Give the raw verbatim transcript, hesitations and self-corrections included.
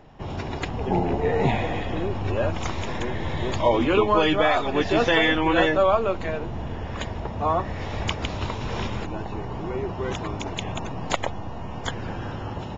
Yeah. Oh, you're the one play back on what you're saying on that? That's how I look at it. Huh? Got you. Where you working on that?